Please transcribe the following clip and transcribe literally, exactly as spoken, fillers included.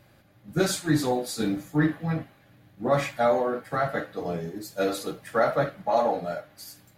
This results in frequent rush hour traffic delays as the traffic bottlenecks.